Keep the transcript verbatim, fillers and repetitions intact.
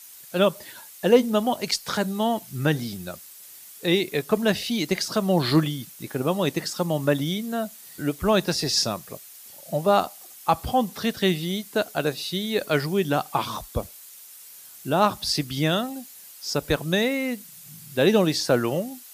Alors, elle a une maman extrêmement maligne. Et comme la fille est extrêmement jolie et que la maman est extrêmement maligne, le plan est assez simple. On va apprendre très très vite à la fille à jouer de la harpe. La harpe, c'est bien, ça permet d'aller dans les salons